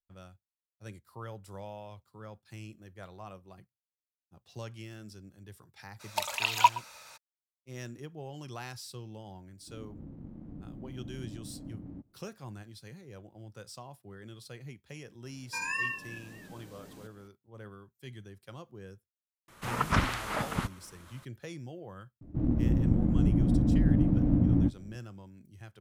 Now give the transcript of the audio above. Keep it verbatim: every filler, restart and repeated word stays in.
a, I think a Corel Draw, Corel Paint, and they've got a lot of like uh, plugins and, and different packages for that. And it will only last so long. And so uh, what you'll do is you'll you'll click on that and you say, hey, I, w- I want that software. And it'll say, hey, pay at least eighteen, twenty bucks, whatever, whatever figure they've come up with. And you can have all of these things. You can pay more and, and more money goes to charity, but you know, there's a minimum. You have to